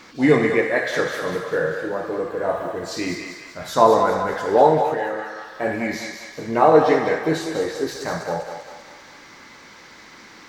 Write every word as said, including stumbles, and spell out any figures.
We only get excerpts from the prayer. If you want to look it up, you can see uh, Solomon makes a long prayer, and he's acknowledging that this place, this temple,